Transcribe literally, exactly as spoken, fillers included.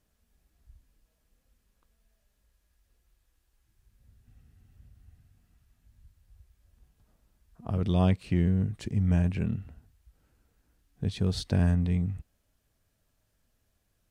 I would like you to imagine that you're standing